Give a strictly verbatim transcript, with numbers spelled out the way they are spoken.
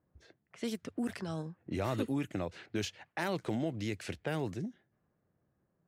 Ik zeg het, de oerknal. Ja, de oerknal. Dus elke mop die ik vertelde,